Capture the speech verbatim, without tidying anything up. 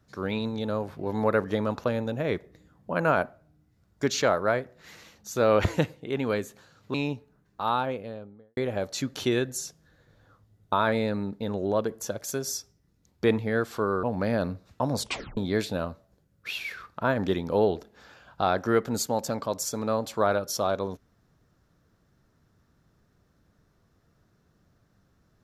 green, you know, whatever game I'm playing, then hey, why not? Good shot, right? So anyways, me, I am married. I have two kids. I am in Lubbock, Texas. Been here for, oh man, almost twenty years now. I am getting old. I uh, grew up in a small town called Seminole. It's right outside of